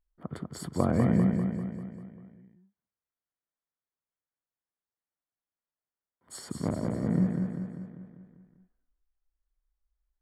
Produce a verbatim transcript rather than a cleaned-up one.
Also zwei, zwei,